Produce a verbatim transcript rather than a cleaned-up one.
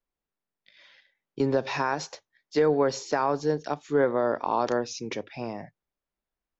In the past, there were thousands of river otters in Japan.